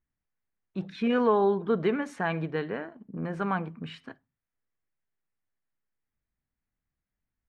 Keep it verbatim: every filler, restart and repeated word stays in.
İki yıl oldu değil mi sen gideli? Ne zaman gitmiştin?